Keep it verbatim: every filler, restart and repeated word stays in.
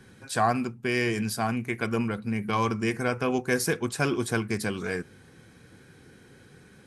चांद पे इंसान के कदम रखने का, और देख रहा था वो कैसे उछल उछल के चल रहे थे।